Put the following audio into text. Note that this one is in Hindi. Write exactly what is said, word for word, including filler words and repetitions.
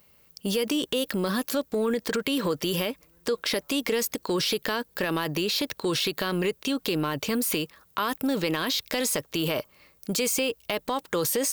यदि एक महत्वपूर्ण त्रुटि होती है तो क्षतिग्रस्त कोशिका क्रमादेशित कोशिका मृत्यु के माध्यम से आत्मविनाश कर सकती है, जिसे एपोप्टोसिस